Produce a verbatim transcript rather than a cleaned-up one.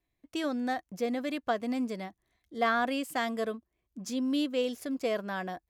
രണ്ടായിരത്തിയൊന്ന് ജനുവരി പതിനഞ്ചിന് Larry സാംഗറും Jimmy വെയിൽസും ചേർന്നാണ്